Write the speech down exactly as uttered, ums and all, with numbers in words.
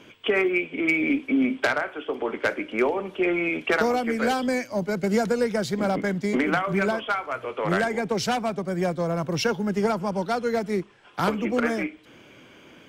και οι, οι, οι ταράτσες των πολυκατοικιών και οι κεραμικές. Τώρα μιλάμε, ο, παιδιά δεν λέει για σήμερα Πέμπτη. Μιλάω μιλά, για το Σάββατο τώρα. Μιλάει για το Σάββατο, παιδιά, τώρα. Να προσέχουμε τι γράφουμε από κάτω, γιατί αν Όχι, του πούμε... Πρέπει...